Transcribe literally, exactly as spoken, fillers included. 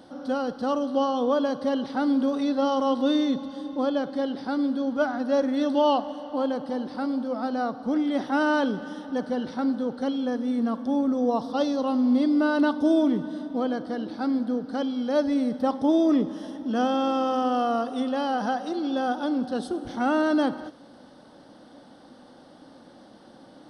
حتى ترضى، ولك الحمد إذا رضيت، ولك الحمد بعد الرضا، ولك الحمد على كل حال. لك الحمد كالذي نقول وخيرا مما نقول، ولك الحمد كالذي تقول لا إله إلا أنت سبحانك.